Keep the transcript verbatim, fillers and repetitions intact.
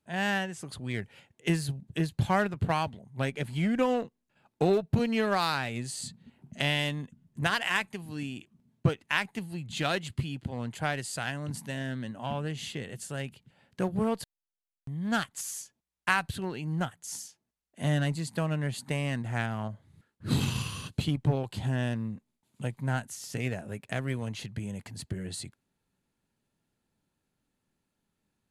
ah, this looks weird, is is part of the problem. Like, if you don't open your eyes and not actively, but actively judge people and try to silence them and all this shit, it's like the world's nuts. Absolutely nuts. And I just don't understand how people can, like, not say that. Like, everyone should be in a conspiracy.